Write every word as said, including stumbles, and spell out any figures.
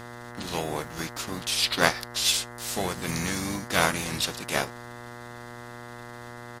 Lord recruits Drax for the new Guardians of the Galaxy.